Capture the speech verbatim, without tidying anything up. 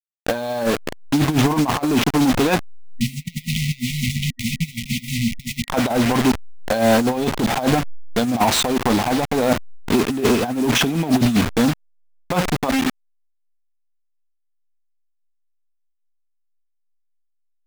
يجي يزور المحل ويشوف المنتجات. حد عايز برضو اللي هو يكتب حاجه من على السايت ولا حاجه، يعني الاوبشنين موجودين، فاهم؟ بس ف